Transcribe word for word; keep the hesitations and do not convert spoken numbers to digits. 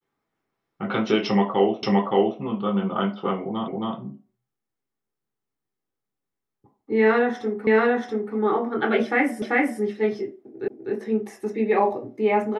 Man kann's ja jetzt schon mal kaufen, schon mal kaufen und dann in ein, zwei Monat Monaten. Ja, das stimmt. Ja, das stimmt, kann man auch machen. Aber ich weiß es ich weiß es nicht. Vielleicht, äh, trinkt das Baby auch die ersten